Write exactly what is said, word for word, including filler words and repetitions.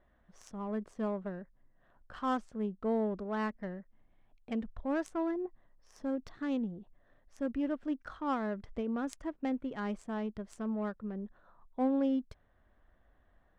solid silver, costly gold lacquer, and porcelain so tiny, so beautifully carved they must have meant the eyesight of some workman only